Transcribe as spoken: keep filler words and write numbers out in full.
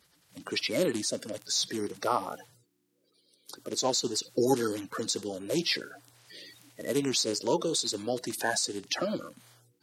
In Christianity, something like the Spirit of God. But it's also this ordering principle in nature. And Edinger says Logos is a multifaceted term.